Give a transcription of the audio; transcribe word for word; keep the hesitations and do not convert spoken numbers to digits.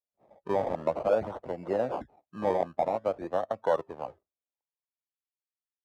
Les ambaixades estrangeres no van parar d'arribar acords mai.